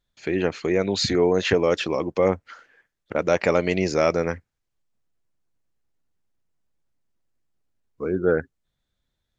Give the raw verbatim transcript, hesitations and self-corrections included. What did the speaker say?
Fez, já foi e anunciou o Ancelotti logo pra, pra dar aquela amenizada, né? Pois é.